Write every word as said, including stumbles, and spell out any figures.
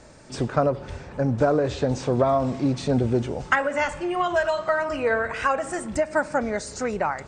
to kind of embellish and surround each individual. I was asking you a little earlier, how does this differ from your street art?